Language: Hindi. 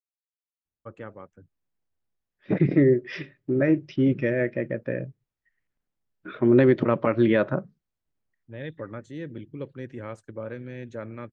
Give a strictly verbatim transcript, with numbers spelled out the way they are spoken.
और क्या बात है। नहीं ठीक है, क्या कहते हैं, हमने भी थोड़ा पढ़ लिया था। नहीं नहीं, पढ़ना चाहिए बिल्कुल, अपने इतिहास के बारे में जानना